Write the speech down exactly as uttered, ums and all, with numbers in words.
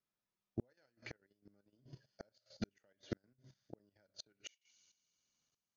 "Why are you carrying money?" asked the tribesman, when he had searched.